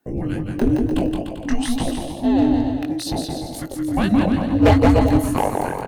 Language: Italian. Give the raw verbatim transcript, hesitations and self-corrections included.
Giusto.